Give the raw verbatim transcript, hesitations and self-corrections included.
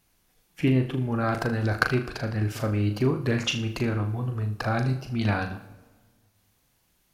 Viene tumulata nella cripta del Famedio del Cimitero Monumentale di Milano.